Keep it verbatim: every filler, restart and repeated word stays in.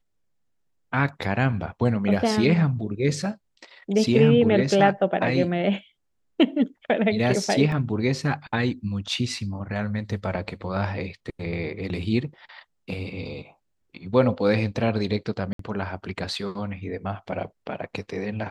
Ah, caramba. Bueno, O mira, sea, si es hamburguesa, si es describime el hamburguesa, plato para que hay, me para mira, que si es vaya. hamburguesa, hay muchísimo realmente para que puedas este, elegir. Eh, y bueno, puedes entrar directo también por las aplicaciones y demás para, para que te den las